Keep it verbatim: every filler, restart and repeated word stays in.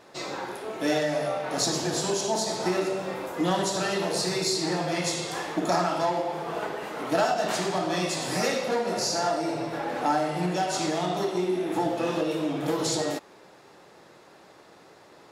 É, essas pessoas com certeza não estranhem vocês se realmente o carnaval gradativamente recomeçar aí, aí engateando e voltando aí com toda a sua